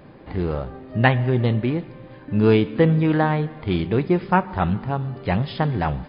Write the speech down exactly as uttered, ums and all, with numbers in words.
Thưa, nay ngươi nên biết, người tin Như Lai thì đối với pháp thậm thâm chẳng sanh lòng